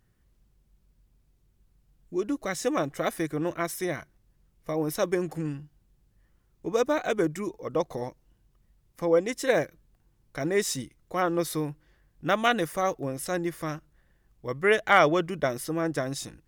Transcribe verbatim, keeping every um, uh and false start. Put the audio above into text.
Wodu kwasɛm traffic no ase a, fa wo nsa benkum. Wobɛba abɛduru ɔdɔkɔ. Fa w'ani kyerɛ Kanesi kwan no so na ma ne fa wo nsa nifa wɔ bere a wadu Dansema Junction.